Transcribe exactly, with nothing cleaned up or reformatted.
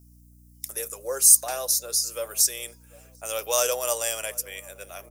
They have the worst spinal stenosis I've ever seen. And they're like, well, I don't want a laminectomy. And then I'm